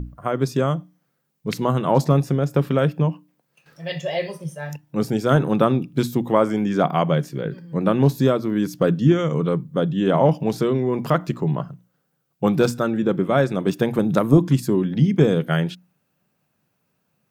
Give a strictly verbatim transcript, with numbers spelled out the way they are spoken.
halbes Jahr. Musst machen, Auslandssemester vielleicht noch. Eventuell, muss nicht sein. Muss nicht sein. Und dann bist du quasi in dieser Arbeitswelt. Mhm. Und dann musst du ja, so wie jetzt bei dir oder bei dir ja auch, musst du irgendwo ein Praktikum machen. Und das dann wieder beweisen. Aber ich denke, wenn da wirklich so Liebe reinsteht,